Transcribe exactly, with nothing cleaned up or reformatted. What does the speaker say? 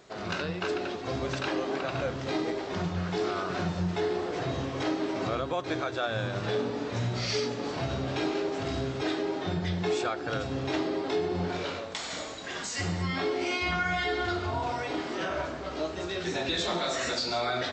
Roboty chodziają. Siakrę. Na pierwszą klasę zaczynałem.